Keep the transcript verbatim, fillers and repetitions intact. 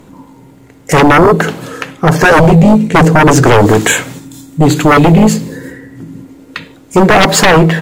amount of the L E D, cathode is grounded. These two L E Ds. In the upside,